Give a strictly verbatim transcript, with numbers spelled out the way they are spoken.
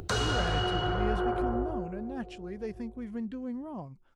Their attitude to me has become known, and naturally they think we've been doing wrong.